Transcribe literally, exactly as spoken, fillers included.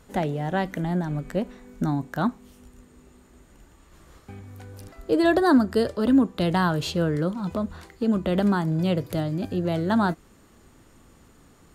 തയ്യാറാക്കുന്നത് നമുക്ക് നോക്കാം. ഇതിലോട്ട് നമുക്ക് ഒരു മുട്ടയുടെ ആവശ്യമുള്ളൂ. അപ്പം ഈ മുട്ടയുടെ മഞ്ഞ എടുത്ത് കഴിഞ്ഞ് ഈ വെള്ളം മാത്രം